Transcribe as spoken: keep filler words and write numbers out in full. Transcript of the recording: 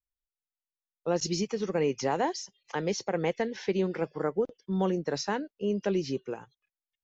Les visites organitzades, a més permeten fer-hi un recorregut molt interessant i intel·ligible.